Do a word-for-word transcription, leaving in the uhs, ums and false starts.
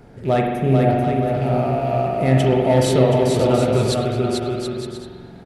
Like, like, like uh, Angelo also, also another good, good, good, good, good.